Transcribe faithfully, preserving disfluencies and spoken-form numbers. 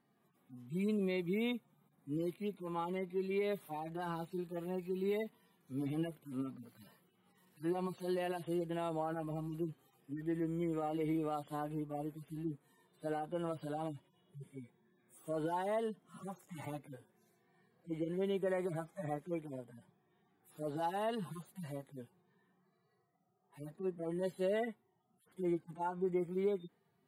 दीन में भी नेकी कमाने के लिए, फायदा हासिल करने के लिए मेहनत करना पड़ता है। अल्लाहुम्मा सल्ली अला सय्यिदिना मौलाना मुहम्मद नबील उम्मी वालिही व असहाबिही बारिक वसल्लम सलातन व सलाम। फज़ाइल हफ्त हैकल, ये जनवे नहीं करेगा हफ्त हैकल क्या होता है। फज़ाइल हफ्त हैकल, हैकल पढ़ने से ये किताब भी देख लीजिए,